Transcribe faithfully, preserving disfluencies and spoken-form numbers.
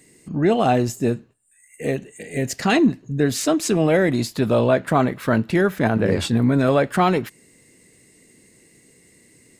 realized that it it's kind of, there's some similarities to the Electronic Frontier Foundation. Yeah. And when the Electronic